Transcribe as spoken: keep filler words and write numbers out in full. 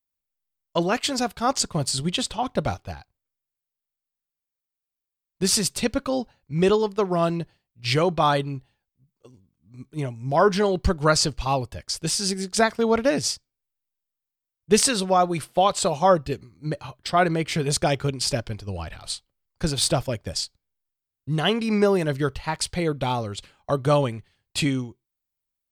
Elections have consequences. We just talked about that. This is typical middle of the run Joe Biden, you know, marginal progressive politics. This is exactly what it is. This is why we fought so hard to try to make sure this guy couldn't step into the White House because of stuff like this. ninety million of your taxpayer dollars are going to